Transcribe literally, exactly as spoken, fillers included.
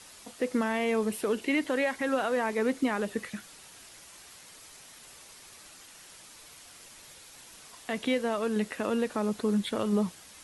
اتفق معايا، وبس قلت لي طريقة حلوة قوي عجبتني على فكرة. اكيد هقولك هقولك على طول ان شاء الله.